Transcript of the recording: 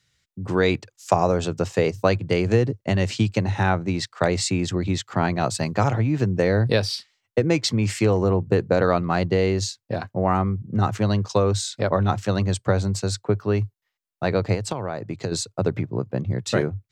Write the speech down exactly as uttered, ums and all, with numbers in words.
great fathers of the faith like David. And if he can have these crises where he's crying out saying, God, are you even there? Yes. It makes me feel a little bit better on my days yeah. where I'm not feeling close yep. or not feeling his presence as quickly. Like, okay, it's all right because other people have been here too. Right.